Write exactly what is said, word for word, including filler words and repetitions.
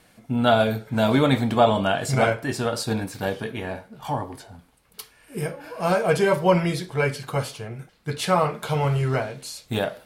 No, no, we won't even dwell on that. It's no. about it's about Swindon today, but yeah, horrible term. Yeah, I, I do have one music-related question. The chant "Come on, you Reds." Yeah.